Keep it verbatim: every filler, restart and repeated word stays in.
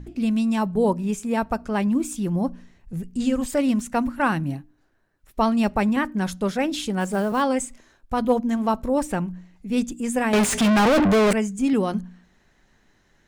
ли меня Бог, если я поклонюсь Ему в Иерусалимском храме? Вполне понятно, что женщина задавалась подобным вопросом, ведь израильский народ был разделен